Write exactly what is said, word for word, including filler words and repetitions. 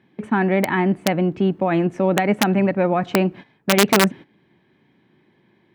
six hundred seventy points. So that is something that we're watching very closely.